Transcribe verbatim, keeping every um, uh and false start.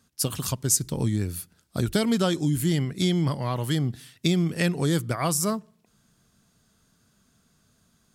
צריך לחפש את האויב. היותר מדי אויבים, אם הערבים, אם אין אויב בעזה,